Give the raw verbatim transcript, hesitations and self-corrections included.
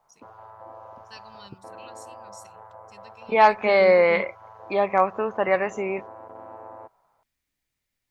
sí. O sea, como demostrarlo así, no sé. Siento que... Y al que, y al que a vos te gustaría recibir.